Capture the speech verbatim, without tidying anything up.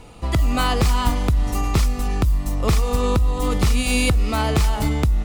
My life, oh dear, my life.